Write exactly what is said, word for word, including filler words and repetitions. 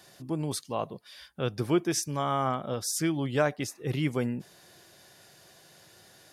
глибину складу, дивитись на силу, якість, рівень